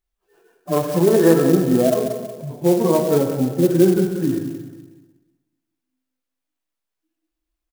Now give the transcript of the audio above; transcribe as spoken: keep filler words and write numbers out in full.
A Segona Guerra Mundial, el poble va quedar completament destruït.